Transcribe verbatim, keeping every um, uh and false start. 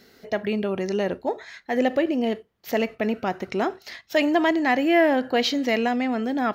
அப்படின்ற ஒரு இதில் இருக்கும். அதில் போய் நீங்கள் செலக்ட் பண்ணி பார்த்துக்கலாம். ஸோ இந்த மாதிரி நிறைய கொஷின்ஸ் எல்லாமே வந்து நான்